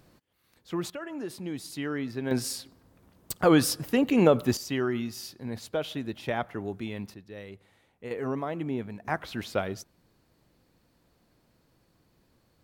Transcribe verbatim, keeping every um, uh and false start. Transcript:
So we're starting this new series, and as I was thinking of the series, and especially the chapter we'll be in today, it reminded me of an exercise.